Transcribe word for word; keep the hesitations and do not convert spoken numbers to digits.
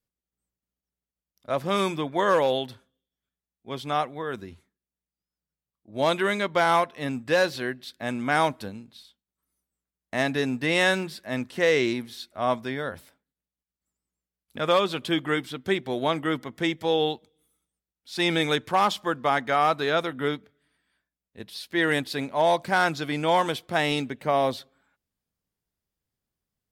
of whom the world was not worthy, wandering about in deserts and mountains, and in dens and caves of the earth. Now, those are two groups of people. One group of people seemingly prospered by God. The other group experiencing all kinds of enormous pain because